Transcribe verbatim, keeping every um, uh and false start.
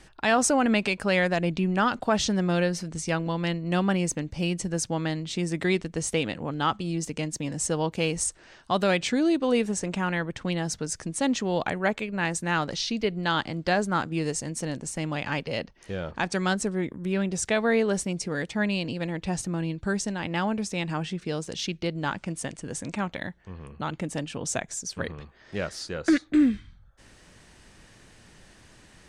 I also want to make it clear that I do not question the motives of this young woman. No money has been paid to this woman. She's agreed that the statement will not be used against me in the civil case. Although I truly believe this encounter between us was consensual, I recognize now that she did not and does not view this incident the same way I did. Yeah. After months of reviewing discovery, listening to her attorney, and even her testimony in person, I now understand how she feels that she did not consent to this encounter. Mm-hmm. Non-consensual sex is rape. Mm-hmm. Yes, yes.